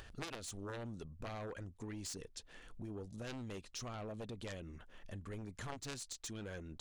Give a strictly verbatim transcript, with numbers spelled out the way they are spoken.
Let us warm the bow and grease it. We will then make trial of it again, and bring the contest to an end.